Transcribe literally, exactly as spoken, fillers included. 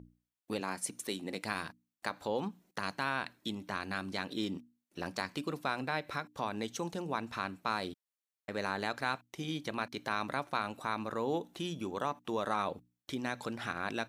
เวลา สิบสี่นาฬิกากับผมตาตาอินตานามยางอินหลังจากที่คุณฟังได้พักผ่อนในช่วงเที่ยงวันผ่านไปได้เวลาแล้วครับที่จะมาติดตามรับฟังความรู้ที่อยู่รอบตัวเราที่น่าค้นหาและ